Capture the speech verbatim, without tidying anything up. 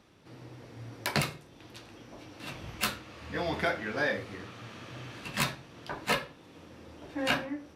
You don't want to cut your leg here. Turn here.